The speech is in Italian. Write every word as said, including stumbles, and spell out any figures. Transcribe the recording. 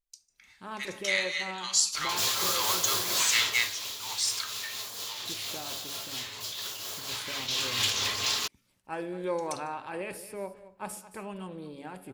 Ah, perché, perché fa... il nostro orologio insigne è il nostro. Ci sta, ci sta. Ci possiamo vedere. Allora, adesso astronomia, ci